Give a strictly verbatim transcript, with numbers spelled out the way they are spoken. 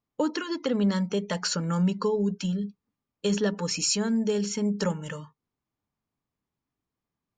Otro determinante taxonómico útil es la posición del centrómero.